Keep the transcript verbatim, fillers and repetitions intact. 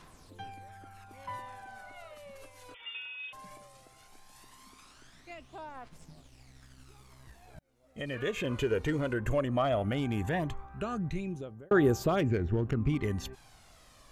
Get pops! In addition to the two hundred twenty mile main event, dog teams of various sizes will compete in